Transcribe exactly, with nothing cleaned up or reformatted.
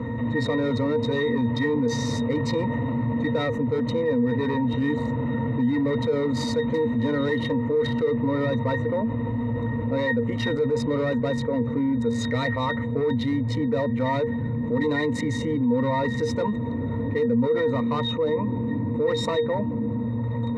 Tucson, Arizona. Today is June the eighteenth, two thousand thirteen, and we're here to introduce the U-Moto's second generation four-stroke motorized bicycle. Okay, the features of this motorized bicycle includes a Skyhawk four G T-belt drive, forty-nine c c motorized system. Okay, the motor is a Hoshwing four-cycle